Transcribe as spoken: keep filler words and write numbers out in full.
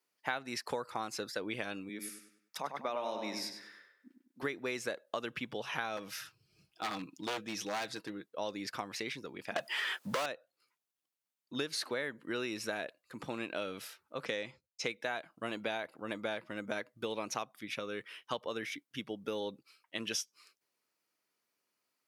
have these core concepts that we had, and we've talked about all of these great ways that other people have um, lived these lives through all these conversations that we've had. But Live Squared really is that component of, okay, take that, run it back, run it back, run it back, build on top of each other, help other sh- people build, and just